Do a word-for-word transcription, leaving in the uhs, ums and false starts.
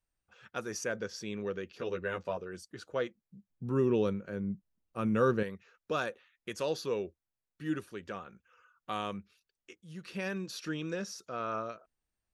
as I said, the scene where they kill their grandfather is, is quite brutal and, and unnerving, but it's also beautifully done. Um, you can stream this uh,